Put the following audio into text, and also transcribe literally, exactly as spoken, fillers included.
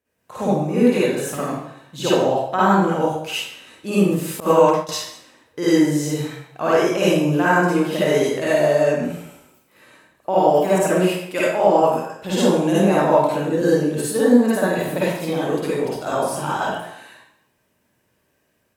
kommer ju delvis från Japan och infört i, ja, i England, U K, eh, av ganska mycket av personer med bakgrund i bilindustrin med ständiga förbättringar och Toyota och så här.